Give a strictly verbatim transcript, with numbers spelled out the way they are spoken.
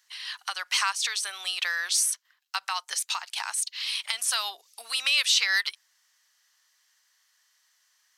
other pastors and leaders about this podcast. And so we may have shared